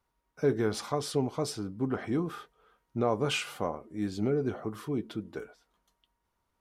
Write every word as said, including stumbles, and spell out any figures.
Argaz xaṣum xas d bu leḥyuf neɣ d aceffar yezmer ad iḥulfu i tudert.